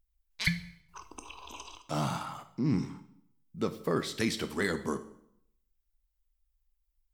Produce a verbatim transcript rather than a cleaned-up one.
Ah, mmm. The first taste of rare bourbon.